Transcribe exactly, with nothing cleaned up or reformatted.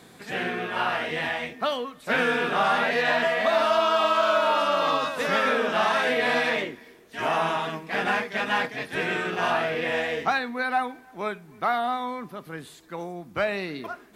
Tula-yay, ho, tula-yay, ho, tula-yay, Junkanaka, tula-yay. I'm without wood bound for Frisco Bay.